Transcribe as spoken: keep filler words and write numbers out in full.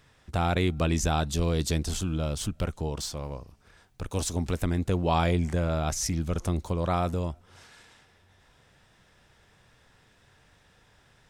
balisaggio e gente sul, sul percorso. Percorso completamente wild a Silverton, Colorado.